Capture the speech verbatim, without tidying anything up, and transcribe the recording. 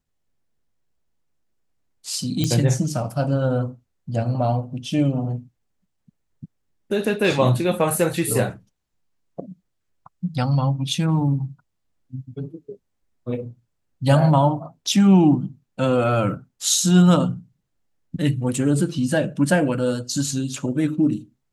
洗一千，至少它的羊毛不就对对对，往这个方向去有想。羊毛不就羊毛就呃湿了。哎，我觉得这题在不在我的知识储备库里？